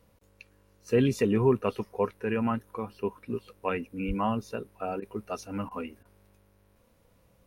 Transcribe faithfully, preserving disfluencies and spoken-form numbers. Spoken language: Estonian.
Sellisel juhul tasub korteriomaniga suhtlust vaid minimaalsel vajalikul tasemel hoida.